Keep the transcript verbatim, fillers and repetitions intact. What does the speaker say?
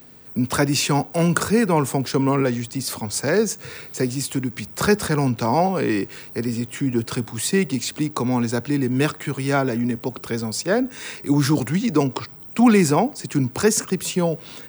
Une tradition ancrée dans le fonctionnement de la justice française. Ça existe depuis très très longtemps et il y a des études très poussées qui expliquent comment on les appelait les mercuriales à une époque très ancienne. Et aujourd'hui, donc, tous les ans, c'est une prescription